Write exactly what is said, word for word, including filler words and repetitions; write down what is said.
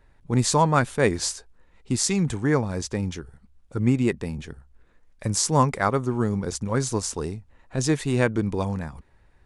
When he saw my face, he seemed to realize danger, immediate danger, and slunk out of the room as noiselessly as if he had been blown out.